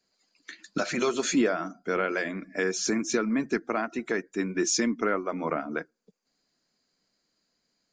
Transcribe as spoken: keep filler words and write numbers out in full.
La filosofia, per Alain, è essenzialmente pratica e tende sempre alla morale.